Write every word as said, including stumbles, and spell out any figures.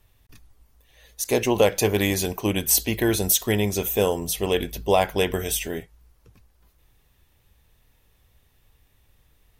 Scheduled activities included speakers and screenings of films related to black labor history.